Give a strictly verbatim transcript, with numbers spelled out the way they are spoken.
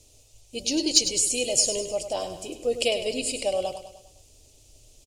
I giudici di stile sono importanti poiché verificano la